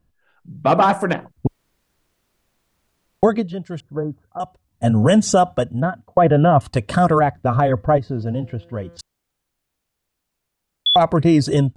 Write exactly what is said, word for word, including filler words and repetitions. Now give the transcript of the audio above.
Bye-bye for now. Mortgage interest rates up and rents up, but not quite enough to counteract the higher prices and interest rates. Properties in